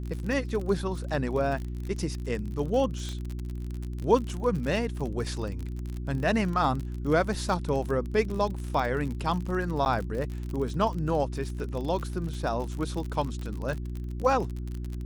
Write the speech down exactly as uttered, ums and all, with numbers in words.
If nature whistles anywhere, it is in the woods. Woods were made for whistling, and any man who ever sat over a big log fire in camp or in library who has not noticed that the logs themselves whistle constantly, well,